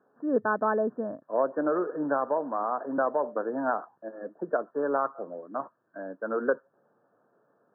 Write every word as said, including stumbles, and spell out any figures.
ကြည့်ပါသွားလဲရှင်။အော်ကျွန်တော်တို့အင်တာဘောက်မှာအင်တာဘောက်ပရင်းကအဲထိတ်ကဆဲလားခုံပေါ့နော်။အဲကျွန်တော်လက်